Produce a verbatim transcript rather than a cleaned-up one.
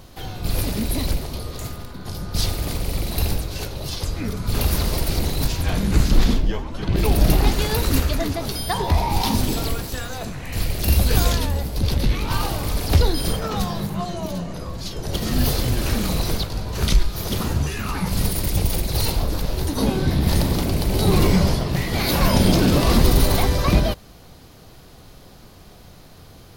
느껴본 적 있어?